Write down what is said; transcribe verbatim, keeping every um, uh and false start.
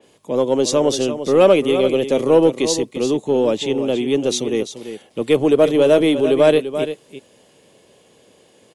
Cuando comenzamos el programa que tiene que ver con este robo que se produjo allí en una vivienda sobre lo que es Boulevard Rivadavia y Boulevard